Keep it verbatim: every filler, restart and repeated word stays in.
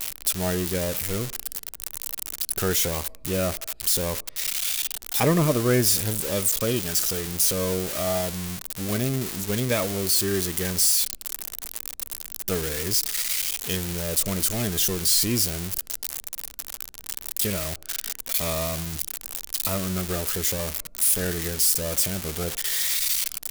Tomorrow you got who? Kershaw. Yeah, so I don't know how the Rays have, have played against Clayton. So um, winning winning that World Series against the Rays in uh, twenty twenty, the shortened season, you know, um, I don't remember how Kershaw fared against uh, Tampa, but